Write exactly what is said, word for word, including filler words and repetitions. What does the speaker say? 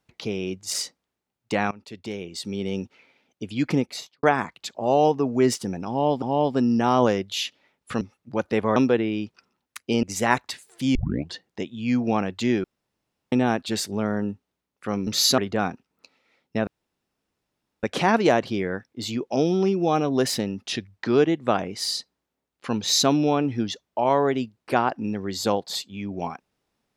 decades down to days, meaning if you can extract all the wisdom and all, all the knowledge from what they've already somebody in exact field that you want to do, why not just learn from somebody done? Now, the caveat here is you only want to listen to good advice from someone who's already gotten the results you want.